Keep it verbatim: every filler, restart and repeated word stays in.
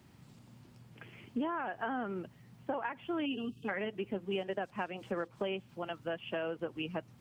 Yeah, um, so actually it started because we ended up having to replace one of the shows that we had